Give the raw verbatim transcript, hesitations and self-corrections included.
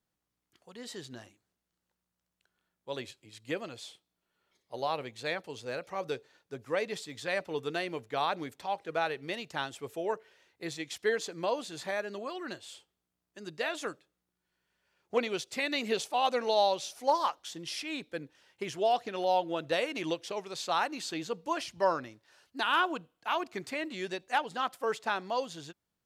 What is his name? Well, he's, he's given us a lot of examples of that. Probably the, the greatest example of the name of God, and we've talked about it many times before, is the experience that Moses had in the wilderness, in the desert, when he was tending his father-in-law's flocks and sheep, and he's walking along one day, and he looks over the side, and he sees a bush burning. Now, I would, I would contend to you that that was not the first time Moses